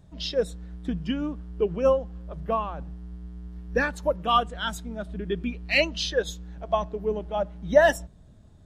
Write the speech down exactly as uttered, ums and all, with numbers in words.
anxious to do the will of God. That's what God's asking us to do, to be anxious about the will of God. Yes,